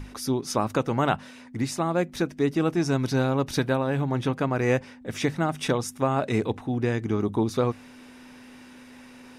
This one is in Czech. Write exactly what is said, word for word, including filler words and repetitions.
Slávka Tomana. Když Slávek před pěti lety zemřel, předala jeho manželka Marie všechna včelstva i obchůdek do rukou svého